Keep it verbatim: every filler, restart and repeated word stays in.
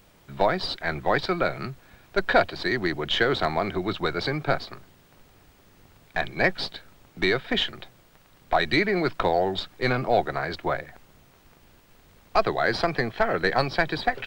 Voice and voice alone, the courtesy we would show someone who was with us in person. And next, be efficient by dealing with calls in an organized way. Otherwise, something thoroughly unsatisfactory